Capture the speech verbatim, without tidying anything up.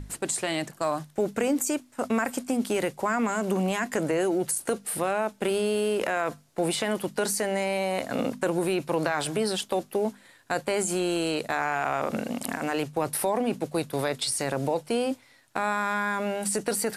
впечатление такова? По принцип, маркетинг и реклама до някъде отстъпва при а, повишеното търсене, търгови и продажби, защото а, тези а, нали, платформи, по които вече се работи, а, се търсят